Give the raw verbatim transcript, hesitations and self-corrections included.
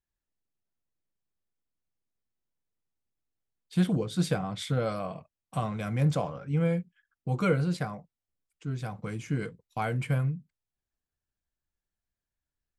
其实我是想是，嗯，两边找的，因为我个人是想，就是想回去华人圈